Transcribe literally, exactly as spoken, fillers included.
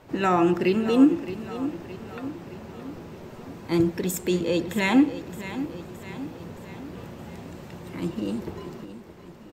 long green bean and crispy eggplant right here.